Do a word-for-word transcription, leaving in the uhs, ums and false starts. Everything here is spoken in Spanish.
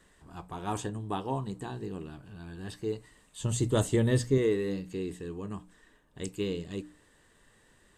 apagados en un vagón y tal. Digo, la, la verdad es que son situaciones que, que dices, bueno, hay que... Hay...